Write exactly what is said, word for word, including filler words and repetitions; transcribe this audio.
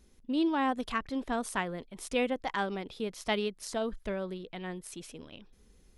Meanwhile, the captain fell silent and stared at the element he had studied so thoroughly and unceasingly.